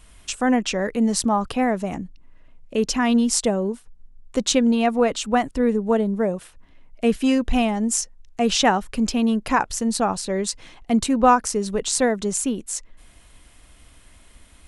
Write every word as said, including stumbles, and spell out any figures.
furniture in the small caravan, a tiny stove, the chimney of which went through the wooden roof, a few pans, a shelf containing cups and saucers, and two boxes which served as seats.